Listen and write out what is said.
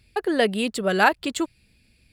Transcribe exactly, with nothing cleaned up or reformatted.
लगीचवला किछु